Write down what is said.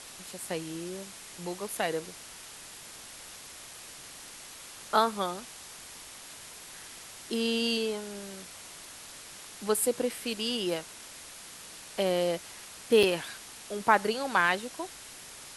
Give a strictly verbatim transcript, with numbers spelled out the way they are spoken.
Deixa eu sair. Buga o cérebro. Aham. Uhum. E você preferia é, ter um padrinho mágico